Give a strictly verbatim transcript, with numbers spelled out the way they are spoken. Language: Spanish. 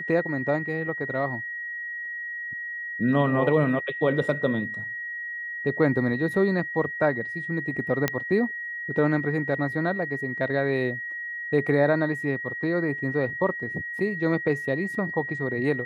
te había comentado en qué es lo que trabajo. No, no, O bueno, no recuerdo exactamente. te cuento, mire, yo soy un Sport Tagger, sí, soy un etiquetador deportivo. Yo trabajo en una empresa internacional la que se encarga de, de crear análisis deportivos de distintos deportes. Sí, yo me especializo en hockey sobre hielo.